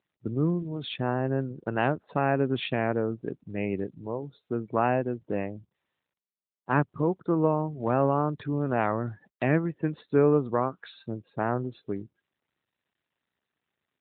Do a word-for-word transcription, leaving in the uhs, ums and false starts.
The moon was shining, and outside of the shadows it made it most as light as day. I poked along well on to an hour, everything still as rocks and sound asleep.